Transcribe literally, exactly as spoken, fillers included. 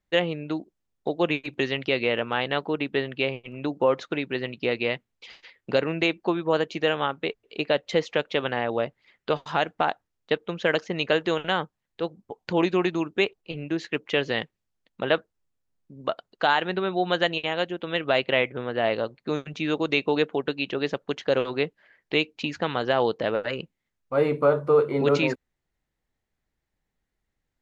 तरह हिंदुओं को रिप्रेजेंट किया गया है, रामायण को रिप्रेजेंट किया है, हिंदू गॉड्स को रिप्रेजेंट किया गया है। गरुण देव को भी बहुत अच्छी तरह वहां पे एक अच्छा स्ट्रक्चर बनाया हुआ है। तो हर पा जब तुम सड़क से निकलते हो ना, तो थोड़ी थोड़ी दूर पे हिंदू स्क्रिप्चर्स हैं। मतलब ब- कार में तुम्हें वो मजा नहीं आएगा जो तुम्हें बाइक राइड में मजा आएगा, क्योंकि उन चीजों को देखोगे, फोटो खींचोगे, सब कुछ करोगे, तो एक चीज का मजा होता है भाई। वहीं पर तो वो चीज। इंडोनेशिया